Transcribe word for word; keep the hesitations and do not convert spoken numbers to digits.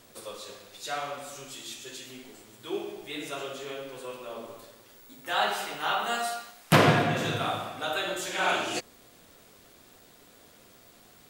Chciałem zrzucić przeciwników w dół, więc zarządziłem pozorny obrót. I dali się nabrać? Pewnie, że tak. Dlatego przegraliśmy.